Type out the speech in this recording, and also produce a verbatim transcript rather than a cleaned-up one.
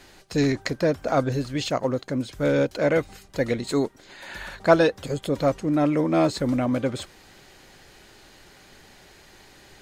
ትክተት ኣብ ህዝቢ ሻቅሎት ከም ዝፈጠረ ተገሊጹ ካልእ ትሕዝቶታት እውን ኣለውና ሰሙና መደብ